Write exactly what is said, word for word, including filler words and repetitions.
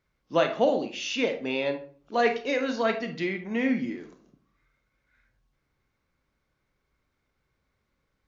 Like, holy shit, man. Like, it was like the dude knew you.